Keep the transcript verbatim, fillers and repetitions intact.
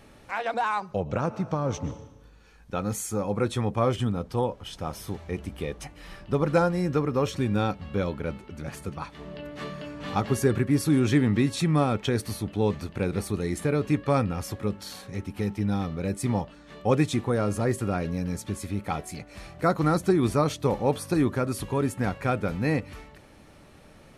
Obrati pažnju. Danas obraćamo pažnju na to šta su etikete. Dobar dan i dobrodošli na Beograd dvesta dva. Ako se pripisuju živim bićima, često su plod predrasuda i stereotipa, nasuprot etiketi na, recimo, odeći koja zaista daje njene specifikacije. Kako nastaju, zašto opstaju, kada su korisne, a kada ne,